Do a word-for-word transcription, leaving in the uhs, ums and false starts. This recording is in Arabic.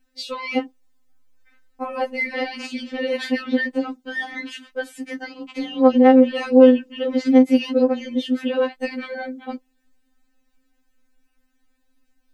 شوية ومثل الشيخ الأخير ربنا نشوف بس كده يمكن ولا ولا ولا مش نتيجة ولا نشوف لو احتاجنا نحط